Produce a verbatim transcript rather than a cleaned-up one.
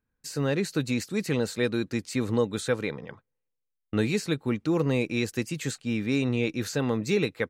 Сценаристу действительно следует идти в ногу со временем. Но если культурные и эстетические веяния и в самом деле